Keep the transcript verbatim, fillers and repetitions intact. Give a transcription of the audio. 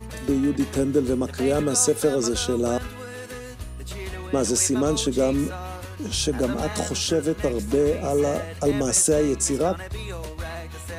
ביהודית הנדל ומקריאה מהספר הזה שלה. מה, זה סימן שגם, שגם את חושבת הרבה על, על מעשה היצירה?